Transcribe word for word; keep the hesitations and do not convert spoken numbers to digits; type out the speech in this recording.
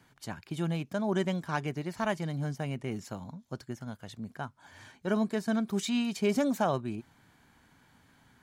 자, 기존에 있던 오래된 가게들이 사라지는 현상에 대해서 어떻게 생각하십니까? 여러분께서는 도시재생 사업이